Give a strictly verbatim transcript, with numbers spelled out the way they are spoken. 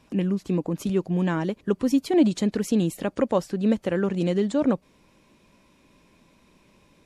Nell'ultimo consiglio comunale, l'opposizione di centrosinistra ha proposto di mettere all'ordine del giorno